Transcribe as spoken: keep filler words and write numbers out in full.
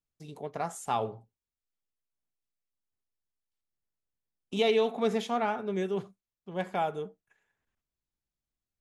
encontrar sal. E aí eu comecei a chorar no meio do, do mercado.